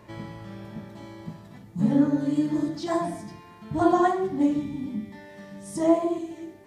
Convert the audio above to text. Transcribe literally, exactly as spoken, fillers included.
Will you just politely say